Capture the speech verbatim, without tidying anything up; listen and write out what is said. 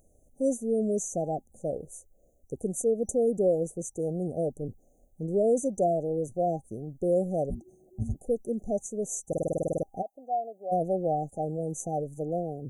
His room was shut up close. The conservatory doors were standing open, and Rose Adalter was walking, bareheaded, with a quick, impetuous step, up and down a gravel walk on one side of the lawn.